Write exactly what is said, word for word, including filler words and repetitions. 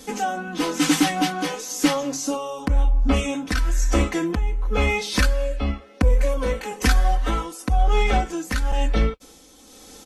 Done to sing this song, so wrap me in plastic and make me shine. We can make a dollhouse, follow your design.